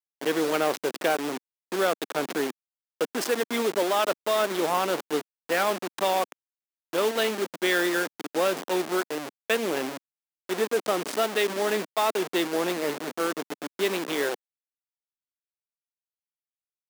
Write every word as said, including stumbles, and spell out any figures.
and everyone else that's gotten them throughout the country. But this interview was a lot of fun. Johannes was down to talk. No language barrier. He was over in Finland. We did this on Sunday morning, Father's Day morning, as you heard at the beginning here.